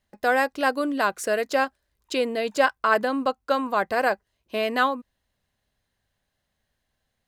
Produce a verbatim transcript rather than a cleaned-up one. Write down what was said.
तळ्याक लागून लागसारच्या चेन्नईच्या आदमबक्कम वाठाराक हें नांव